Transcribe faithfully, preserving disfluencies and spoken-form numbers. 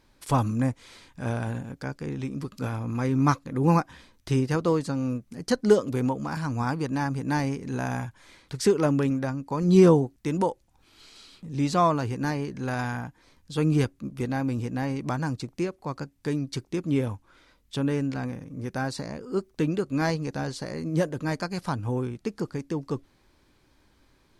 phẩm này, uh, các cái lĩnh vực uh, may mặc, đúng không ạ? Thì theo tôi rằng chất lượng về mẫu mã hàng hóa Việt Nam hiện nay là thực sự là mình đang có nhiều tiến bộ. Lý do là hiện nay là doanh nghiệp Việt Nam mình hiện nay bán hàng trực tiếp qua các kênh trực tiếp nhiều. Cho nên là người ta sẽ ước tính được ngay, người ta sẽ nhận được ngay các cái phản hồi tích cực hay tiêu cực.